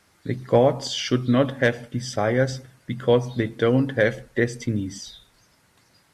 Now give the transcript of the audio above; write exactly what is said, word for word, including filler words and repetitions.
The gods should not have desires because they don't have destinies.